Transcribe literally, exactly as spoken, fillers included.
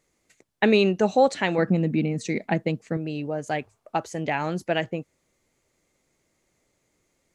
I mean, the whole time working in the beauty industry, I think for me was like ups and downs, but I think